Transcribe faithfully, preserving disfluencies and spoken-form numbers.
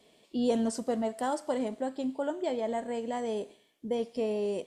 Y en los supermercados, por ejemplo, aquí en Colombia había la regla de, de que